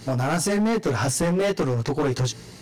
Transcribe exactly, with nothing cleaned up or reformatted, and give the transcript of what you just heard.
もうななせんメートル、はっせんメートルのところに閉じ